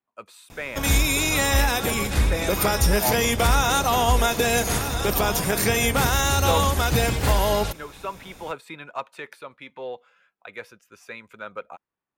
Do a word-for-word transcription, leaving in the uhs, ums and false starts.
of spam. به فتح خیبر آمده به فتح خیبر آمده. You know, some people have seen an uptick, some people I guess it's the same for them, but